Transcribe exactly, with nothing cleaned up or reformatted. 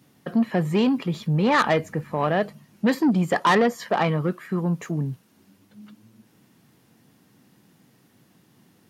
versehentlich mehr als gefordert, müssen diese alles für eine Rückführung tun.